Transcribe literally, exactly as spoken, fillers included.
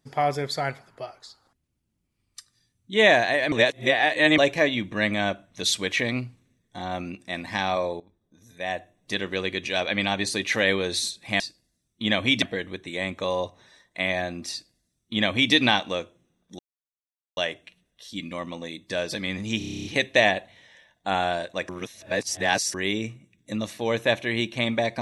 a positive sign for the Bucks. Yeah, I, I mean, that, yeah, and I like how you bring up the switching um, and how that did a really good job. I mean, obviously Trey was, you know, he tempered with the ankle, and you know, he did not look like he normally does. I mean, he hit that uh, like that's three in the fourth after he came back